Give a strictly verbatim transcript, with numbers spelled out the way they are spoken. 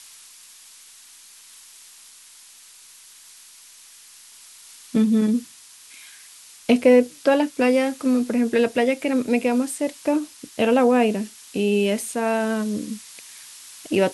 Ujú. Es que todas las playas, como por ejemplo la playa que era- me quedaba más cerca, era La Guaira. Y esa mm, iba